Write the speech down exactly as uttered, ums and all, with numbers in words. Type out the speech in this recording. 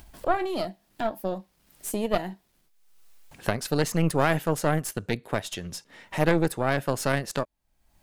or an ear out for. See you there. Thanks for listening to I F L Science The Big Questions. Head over to I F L Science dot com